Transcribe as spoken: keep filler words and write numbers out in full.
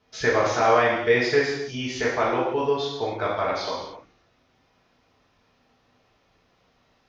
se basaba en peces y cefalópodos con caparazón.